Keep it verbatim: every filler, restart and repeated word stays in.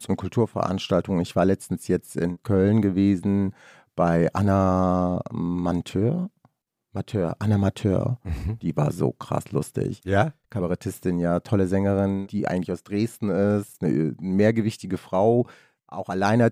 zu Kulturveranstaltungen. Ich war letztens jetzt in Köln gewesen bei Anna Manteur. Mateur, Anna Mateur, mhm. die war so krass lustig. Ja? Kabarettistin, ja, tolle Sängerin, die eigentlich aus Dresden ist, eine mehrgewichtige Frau, auch alleine